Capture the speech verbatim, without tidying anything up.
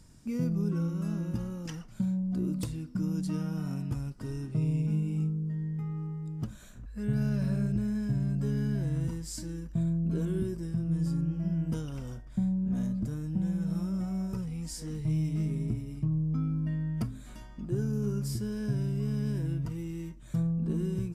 ये बुला तुझको जाना कभी रहने दे इस दर्द में जिंदा मैं तन्हा ही सही। दिल से ये भी